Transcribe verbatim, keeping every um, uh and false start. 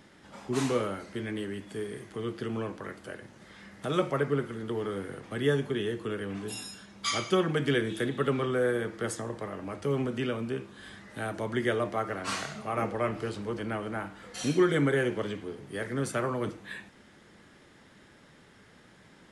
குடும்ப பின்னணியை வைத்து பொது திருமணம் படம் எடுத்தார். நல்ல படைப்புகளுக்கு இருக்கின்ற ஒரு மரியாதைக்குரிய இயக்குநரை வந்து மற்றவர் மத்தியில் நீ தனிப்பட்ட முறையில் பேசினா கூட பரவாயில்ல, மற்றவர் மத்தியில் வந்து பப்ளிக் எல்லாம் பார்க்குறாங்க, வாடா போடான்னு பேசும்போது என்ன ஆகுதுன்னா உங்களுடைய மரியாதை குறைஞ்சி போகுது. ஏற்கனவே சரவணன் கொஞ்சம்